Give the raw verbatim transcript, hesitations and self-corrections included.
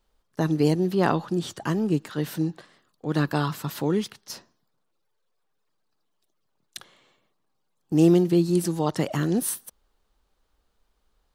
dann werden wir auch nicht angegriffen oder gar verfolgt. Nehmen wir Jesu Worte ernst